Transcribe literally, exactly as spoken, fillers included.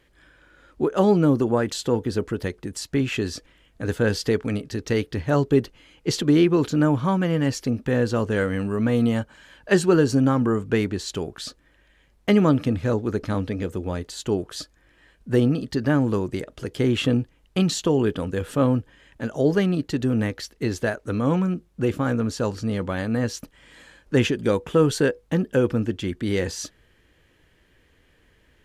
We all know the white stork is a protected species, and the first step we need to take to help it is to be able to know how many nesting pairs are there in Romania, as well as the number of baby storks. Anyone can help with the counting of the white storks. They need to download the application, install it on their phone, and all they need to do next is that the moment they find themselves nearby a nest, they should go closer and open the G P S.